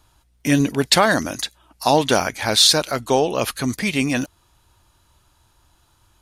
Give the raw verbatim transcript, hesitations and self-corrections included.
In retirement, Aldag has set a goal of competing in